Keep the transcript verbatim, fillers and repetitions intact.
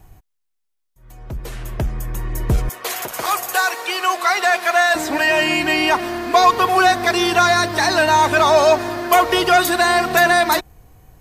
ਬਹੁਤ ਮੂਲੇ ਕਰੀ ਰਾਇਆ ਚੱਲਣਾ ਫਿਰੋ ਬੌਡੀ ਜੋ ਸ਼ਰੇਰ ਤੇਰੇ